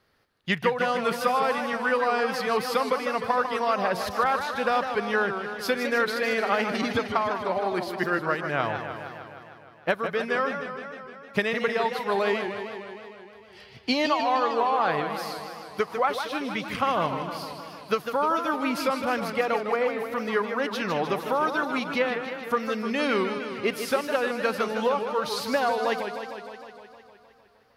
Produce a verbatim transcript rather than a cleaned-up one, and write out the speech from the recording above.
You'd go down the side and you realize, you know, somebody in a parking lot has scratched it up and you're sitting there saying, I need the power of the Holy Spirit right now. Ever been there? Can anybody else relate? In our lives, the question becomes, the further we sometimes get away from the original, the further we get from the new, it sometimes doesn't look or smell like